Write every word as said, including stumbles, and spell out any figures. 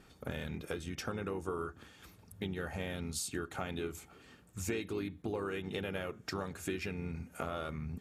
And as you turn it over in your hands, you're kind of vaguely blurring in and out drunk vision um,